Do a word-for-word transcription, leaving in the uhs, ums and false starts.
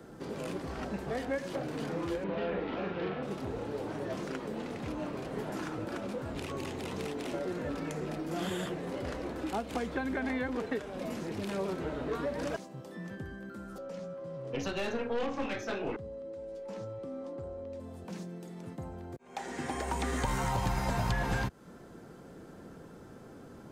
आज पहचान का नहीं है कोई। It's a dance report from Nexon Mall.